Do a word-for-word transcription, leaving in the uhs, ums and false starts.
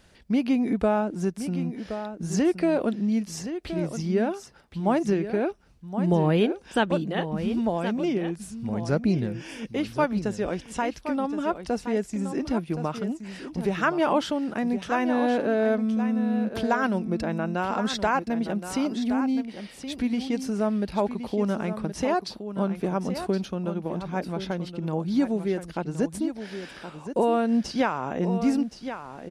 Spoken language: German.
Mir gegenüber sitzen Mir gegenüber Silke und Nils Pläsier. Moin Silke. Moin, moin Sabine. Moin, moin Sabine. Nils. Moin Sabine. Ich freue mich, dass ihr euch Zeit genommen mich, habt, dass wir jetzt dieses Interview machen. Und wir haben ja auch schon eine kleine, ähm, kleine Planung miteinander. Planung am Start, nämlich am zehnten Juni, spiele ich hier zusammen mit Hauke Krone ein Konzert. Und wir haben uns vorhin schon darüber unterhalten, wahrscheinlich genau hier, wo wir jetzt gerade sitzen. Und ja, in diesem